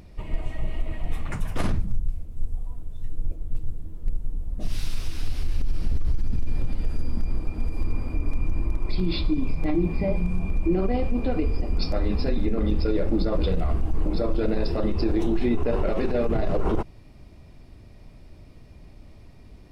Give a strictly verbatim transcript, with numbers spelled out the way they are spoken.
Příští stanice Nové Butovice. Stanice Jinonice je uzavřena. Uzavřené stanici využijte pravidelné auto.